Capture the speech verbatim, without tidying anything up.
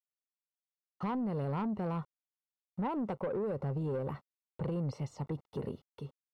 Hannele Lampela, montako yötä vielä, prinsessa Pikkiriikki.